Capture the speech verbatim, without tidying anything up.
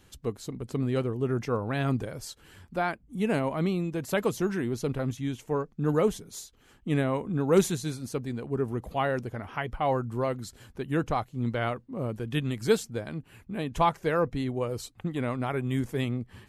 book, some, but some of the other literature around this, that, you know, I mean, that psychosurgery was sometimes used for neurosis. You know, neurosis isn't something that would have required the kind of high-powered drugs that you're talking about uh, that didn't exist then. Talk therapy was, you know, not a new thing